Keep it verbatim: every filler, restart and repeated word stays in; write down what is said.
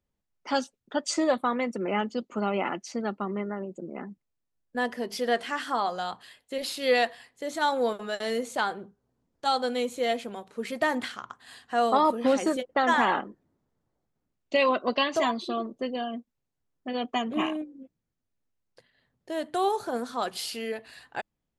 他他吃的方面怎么样？就葡萄牙吃的方面那里怎么样？那可吃的太好了，就是就像我们想到的那些什么葡式蛋挞，还有哦，葡式海不是鲜饭，蛋挞，对，我我刚想说这个那个蛋挞，嗯，对，都很好吃。